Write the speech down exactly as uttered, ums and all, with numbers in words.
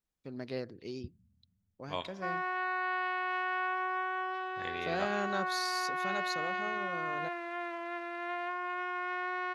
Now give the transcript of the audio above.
في المجال ايه، اه وهكذا يعني. يعني لا. فانا بس فانا بصراحه لا